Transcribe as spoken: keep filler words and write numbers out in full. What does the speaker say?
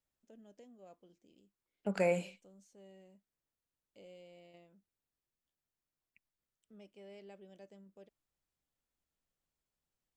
Entonces no tengo Apple T V. Ok. Entonces eh, me quedé en la primera temporada